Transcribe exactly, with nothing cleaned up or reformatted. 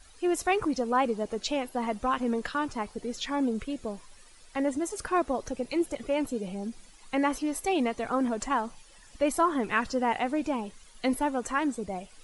He was frankly delighted at the chance that had brought him in contact with these charming people, and as Missus Carbolt took an instant fancy to him, and as he was staying at their own hotel, they saw him after that every day, and several times a day.